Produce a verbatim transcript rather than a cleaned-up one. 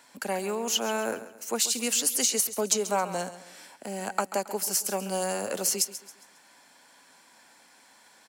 kraju, że właściwie wszyscy się spodziewamy ataków ze strony rosyjskiej.